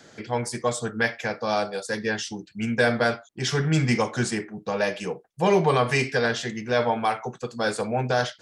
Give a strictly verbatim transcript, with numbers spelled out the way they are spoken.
Itt hangzik az, hogy meg kell találni az egyensúlyt mindenben, és hogy mindig a középút a legjobb. Valóban a végtelenségig le van már koptatva ez a mondás,